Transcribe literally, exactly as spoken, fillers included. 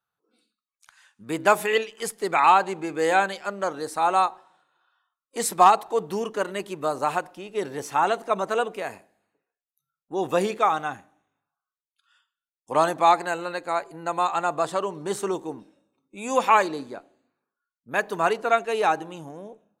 بدفع الاستبعاد ببیان ان الرسالہ، اس بات کو دور کرنے کی وضاحت کی کہ رسالت کا مطلب کیا ہے، وہ وحی کا آنا ہے۔ قرآن پاک نے اللہ نے کہا انما انا بشر مثلکم یوحی الیہ، میں تمہاری طرح کا ہی آدمی ہوں،